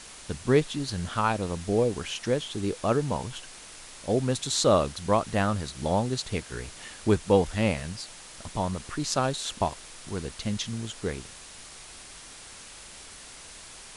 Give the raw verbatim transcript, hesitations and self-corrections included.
The breeches and hide of the boy were stretched to the uttermost. Old Mister Suggs brought down his longest hickory, with both hands, upon the precise spot where the tension was greatest.